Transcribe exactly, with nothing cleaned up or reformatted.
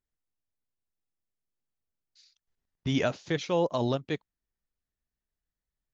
The official Olympic